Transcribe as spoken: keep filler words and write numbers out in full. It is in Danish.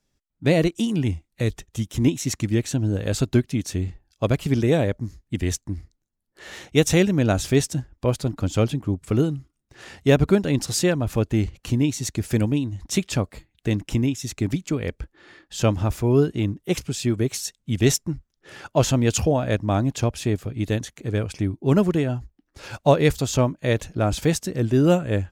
Hvad er det egentlig, at de kinesiske virksomheder er så dygtige til, og hvad kan vi lære af dem i Vesten? Jeg talte med Lars Feste, Boston Consulting Group, forleden. Jeg er begyndt at interessere mig for det kinesiske fænomen TikTok, den kinesiske video-app, som har fået en eksplosiv vækst i Vesten, og som jeg tror, at mange topchefer i dansk erhvervsliv undervurderer. Og eftersom at Lars Feste er leder af